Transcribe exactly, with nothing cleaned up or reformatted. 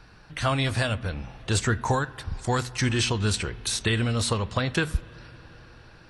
County of Hennepin, District Court, fourth Judicial District, State of Minnesota Plaintiff,